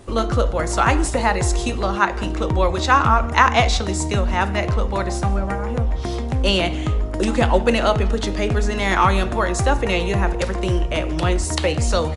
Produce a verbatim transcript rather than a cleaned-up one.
little clipboard. So I used to have this cute little hot pink clipboard, which I, I actually still have that clipboard. It's somewhere around here. And you can open it up and put your papers in there and all your important stuff in there, and you have everything at one space. So